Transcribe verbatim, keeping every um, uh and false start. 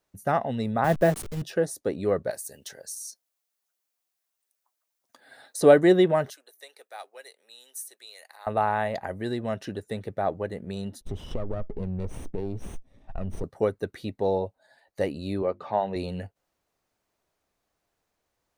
It's not only my best interests, but your best interests. So I really want you to think about what it means to be an ally. I really want you to think about what it means to show up in this space and support the people that you are calling